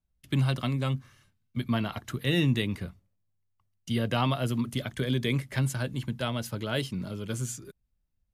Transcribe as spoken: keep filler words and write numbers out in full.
Ich bin halt rangegangen mit meiner aktuellen Denke. Die ja damals, also die aktuelle Denke kannst du halt nicht mit damals vergleichen. Also das ist